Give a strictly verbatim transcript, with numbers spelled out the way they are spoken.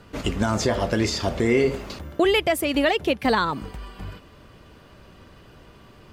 உள்ளிட்ட செய்திகளை கேட்கலாம்.